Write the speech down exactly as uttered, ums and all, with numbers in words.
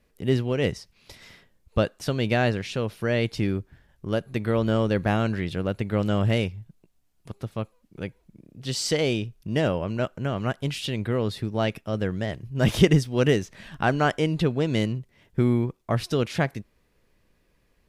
It is what it is. But so many guys are so afraid to let the girl know their boundaries or let the girl know, hey, what the fuck? Like, just say, no, I'm not, no, I'm not interested in girls who like other men. Like, it is what it is. I'm not into women who are still attracted